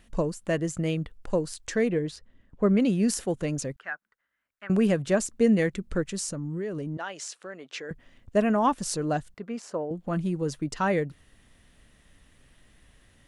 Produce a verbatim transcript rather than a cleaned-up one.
post that is named Post Traders, where many useful things are kept, and we have just been there to purchase some really nice furniture that an officer left to be sold when he was retired.